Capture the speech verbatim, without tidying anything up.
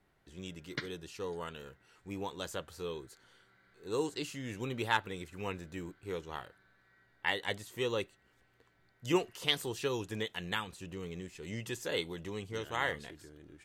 We need to get rid of the showrunner. We want less episodes. Those issues wouldn't be happening if you wanted to do Heroes for Hire. I, I just feel like you don't cancel shows and then announce you're doing a new show. You just say, we're doing Heroes yeah, for Hire next. Doing a new show.